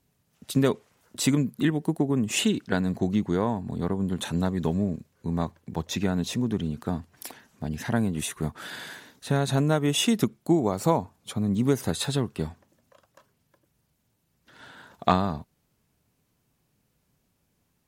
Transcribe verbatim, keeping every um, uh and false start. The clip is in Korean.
근데 지금 일 부 끝곡은 쉬라는 곡이고요. 뭐 여러분들 잔나비 너무 음악 멋지게 하는 친구들이니까 많이 사랑해 주시고요. 자, 잔나비의 쉬 듣고 와서 저는 이 부에서 다시 찾아올게요. 아,